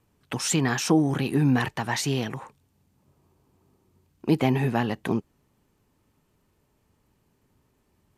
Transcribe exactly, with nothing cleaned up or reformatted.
Tu sinä suuri ymmärtävä sielu. Miten hyvälle tuntuu.